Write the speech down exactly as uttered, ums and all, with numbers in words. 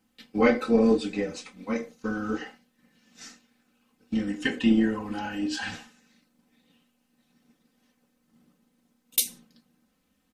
white clothes against white fur, nearly fifteen-year-old eyes.